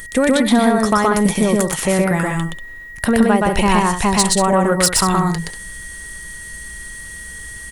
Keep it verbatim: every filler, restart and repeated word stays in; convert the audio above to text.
George, George and Helen, Helen climbed the hill to the fairground, coming, coming by the path past Waterworks Pond.